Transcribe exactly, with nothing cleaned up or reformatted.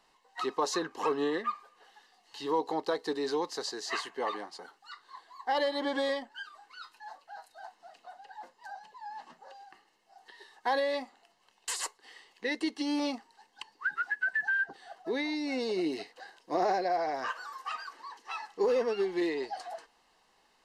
qui est passé le premier, qui va au contact des autres, ça c'est super bien ça. Allez les bébés! Allez! Les titis! Oui! Voilà! Oui mon bébé!